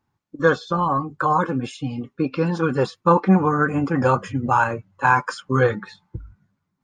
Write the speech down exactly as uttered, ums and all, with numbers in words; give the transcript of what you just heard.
The song "God Machine" begins with a spoken-word introduction by Dax Riggs.